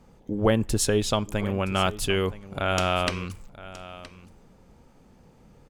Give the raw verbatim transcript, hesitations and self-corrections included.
when to say something when and when not to. Um,